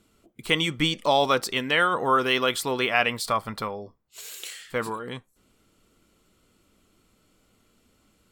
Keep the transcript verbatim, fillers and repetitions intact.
Can you beat all that's in there, or are they like slowly adding stuff until February?